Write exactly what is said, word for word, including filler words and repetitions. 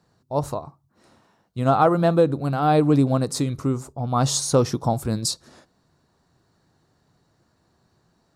offer. You know, I remembered when I really wanted to improve on my social confidence,